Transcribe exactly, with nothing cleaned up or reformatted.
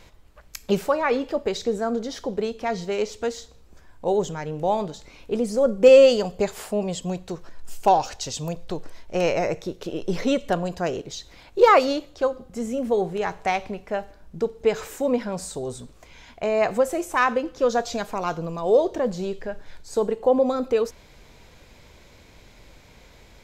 E foi aí que eu, pesquisando, descobri que as vespas, ou os marimbondos, eles odeiam perfumes muito fortes, muito, é, que, que irrita muito a eles. E aí que eu desenvolvi a técnica do perfume rançoso. É, vocês sabem que eu já tinha falado numa outra dica sobre como manter o